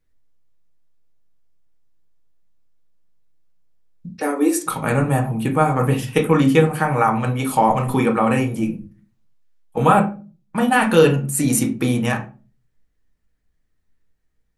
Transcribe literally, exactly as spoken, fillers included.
จาวิสของไอรอนแมนผมคิดว่ามันเป็นเทคโนโลยีที่ค่อนข้างล้ำมันวิเคราะห์มันคุยกับเราได้จริงๆผมว่าไม่น่าเกินสี่สิบปีเนี้ย